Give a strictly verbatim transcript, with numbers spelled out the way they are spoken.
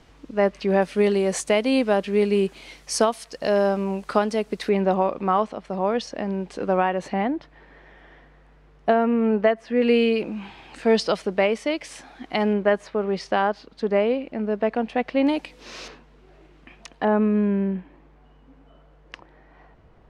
that you have really a steady but really soft um, contact between the ho mouth of the horse and the rider's hand. Um, that's really first of the basics, and that's what we start today in the Back on Track clinic. Um,